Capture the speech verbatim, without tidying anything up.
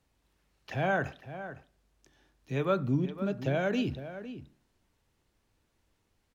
Tæl. Det var gut med tæl i.